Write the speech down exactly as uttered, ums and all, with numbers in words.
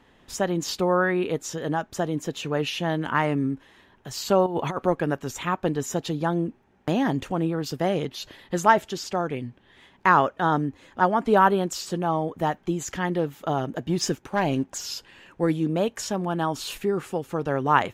upsetting story. It's an upsetting situation. I am so heartbroken that this happened to such a young man, twenty years of age, his life just starting out. Um, I want the audience to know that these kind of uh, abusive pranks where you make someone else fearful for their life,